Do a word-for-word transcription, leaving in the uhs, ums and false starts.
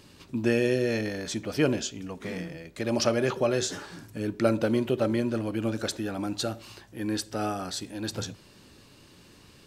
de situaciones, y lo que queremos saber es cuál es el planteamiento también del Gobierno de Castilla-La Mancha en esta, en esta situación.